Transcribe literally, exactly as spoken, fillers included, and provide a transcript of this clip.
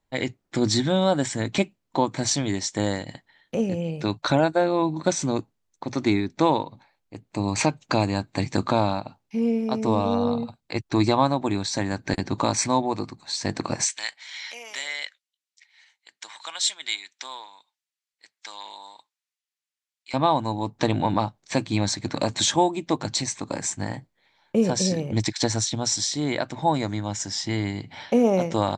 えっと、自分はですね、結構多趣味でして、えっと、ええ体を動かすのことで言うと、えっと、サッカーであったりとか、へあとえ、は、えっと、山登りをしたりだったりとか、スノーボードとかしたりとかですね。えで、ええっと、他の趣味で言うと、えっと、山を登ったりも、まあ、さっき言いましたけど、あと、将棋とかチェスとかですね。ええ、えさし、めえ、ちゃくちゃ指しますし、あと本読みますし、ええ、あとは、